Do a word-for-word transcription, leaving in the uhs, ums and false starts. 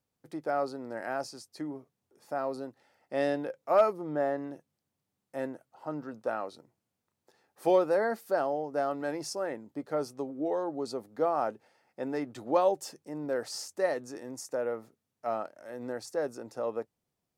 fifty thousand, and their asses two thousand, and of men an hundred thousand. For there fell down many slain, because the war was of God, and they dwelt in their steads instead of uh, in their steads until the